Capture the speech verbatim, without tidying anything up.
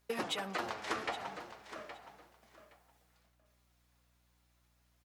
Jungle.